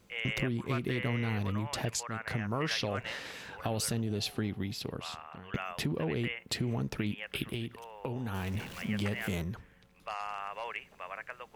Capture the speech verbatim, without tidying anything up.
three eight eight zero nine and you text me commercial, I will send you this free resource. two oh eight, two one three, eight eight zero nine. Get in.